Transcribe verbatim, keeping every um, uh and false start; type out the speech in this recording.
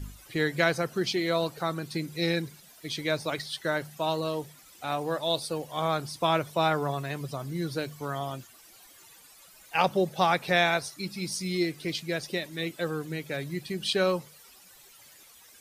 here. Guys, I appreciate you all commenting in. Make sure you guys like, subscribe, follow. Uh, we're also on Spotify. We're on Amazon Music. We're on Apple Podcasts, et cetera. In case you guys can't make ever make a YouTube show.